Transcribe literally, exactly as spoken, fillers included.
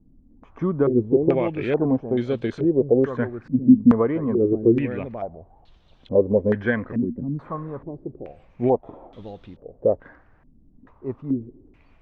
Чуть даже суховато. Я думаю, что из этой сливы получится отличное варенье, даже повидло. Возможно, и джем какой-то. Вот. Так.